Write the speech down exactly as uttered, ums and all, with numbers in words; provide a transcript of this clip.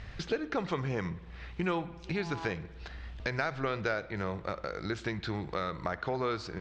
Just let it come from him. You know, here's yeah. the thing. And I've learned that, you know, uh, listening to uh, my callers